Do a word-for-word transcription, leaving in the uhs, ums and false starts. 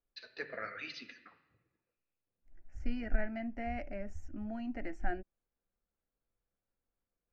Usaste para la logística, ¿no? Sí, realmente es muy interesante.